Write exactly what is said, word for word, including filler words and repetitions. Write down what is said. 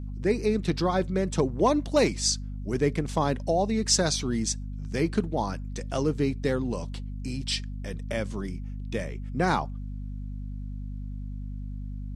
They aim to drive men to one place where they can find all the accessories they could want to elevate their look each and every day. Now,